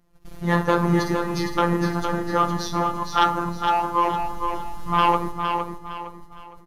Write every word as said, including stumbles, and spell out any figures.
Gli antagonisti della consistenza di stagione sono Adam, Mauri, Mauri, Mauri, Mauri.